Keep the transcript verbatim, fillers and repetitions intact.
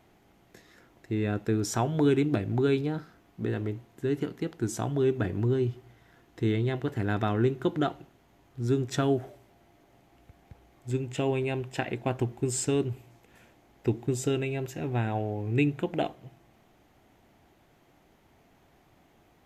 Thì từ sáu mươi đến bảy mươi nhá. Bây giờ mình giới thiệu tiếp từ sáu mươi đến bảy mươi. Thì anh em có thể là vào Linh Cốc Động, Dương Châu. Dương Châu anh em chạy qua Tục Côn Sơn. Tục Côn Sơn anh em sẽ vào Ninh Cốc Động.